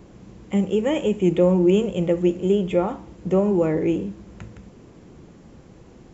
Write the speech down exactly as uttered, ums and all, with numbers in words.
And even if you don't win in the weekly draw, don't worry.